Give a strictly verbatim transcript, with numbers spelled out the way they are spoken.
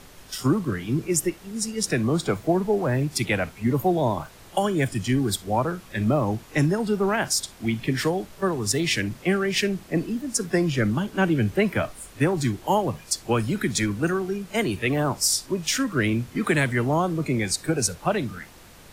TruGreen is the easiest and most affordable way to get a beautiful lawn. All you have to do is water and mow, and they'll do the rest. Weed control, fertilization, aeration, and even some things you might not even think of. They'll do all of it, while you could do literally anything else. With TruGreen, you can have your lawn looking as good as a putting green.